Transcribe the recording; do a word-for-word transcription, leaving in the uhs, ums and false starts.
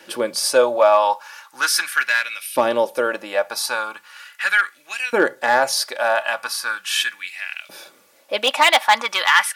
which went so well. Listen for that in the final third of the episode. Heather, what other Ask uh, episodes should we have? It'd be kind of fun to do Ask